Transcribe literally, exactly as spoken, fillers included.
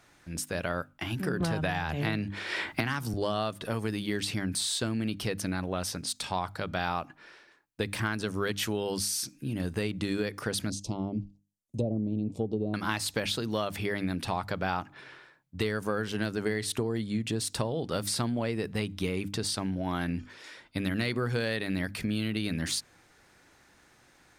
that are anchored Love to that. It. And and I've loved over the years hearing so many kids and adolescents talk about the kinds of rituals, you know, they do at Christmas time that are meaningful to them. I especially love hearing them talk about their version of the very story you just told, of some way that they gave to someone in their neighborhood, in their community, in their